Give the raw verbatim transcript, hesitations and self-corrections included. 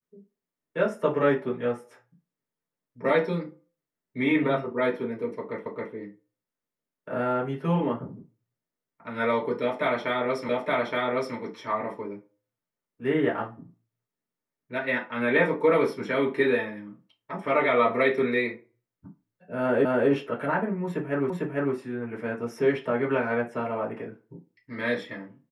يا اسطى برايتون يا اسطى. برايتون. مين بقى في امم برايتون انت بتفكر فكر فين؟ آه ميتوما. انا لو كنت وقفت على شعر راس وقفت على شعر راس ما كنتش هعرفه ده. ليه يا عم؟ لا يعني انا ليا في الكوره بس مش قوي كده يعني. هتفرج على برايتون ليه؟ آه آه، قشطة، كان عامل موسم حلو موسم حلو السيزون اللي فات، بس قشطة هجيب لك حاجات سهلة بعد كده. ماشي يعني.